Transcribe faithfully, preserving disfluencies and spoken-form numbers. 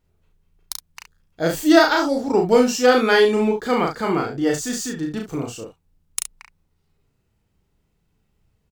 Afia ahohoro bonsua nan no mu kama kama de asisi didipono so.